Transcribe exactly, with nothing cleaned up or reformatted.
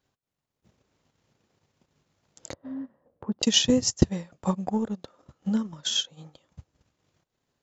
путешествие по городу на машине